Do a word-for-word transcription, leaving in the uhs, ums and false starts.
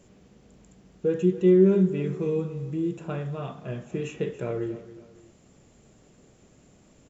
vegetarian Bee Hoon Bee Tai Mak and fish head curry